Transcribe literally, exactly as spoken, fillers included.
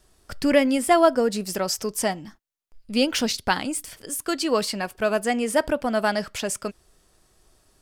które nie załagodzi wzrostu cen. Większość państw zgodziło się na wprowadzenie zaproponowanych przez Komisję